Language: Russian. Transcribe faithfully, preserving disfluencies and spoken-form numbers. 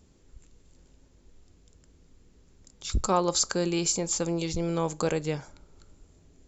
чкаловская лестница в нижнем новгороде